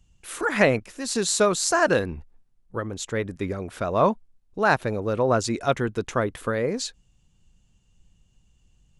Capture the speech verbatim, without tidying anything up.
"Frank, this is so sudden," remonstrated the young fellow, laughing a little as he uttered the trite phrase.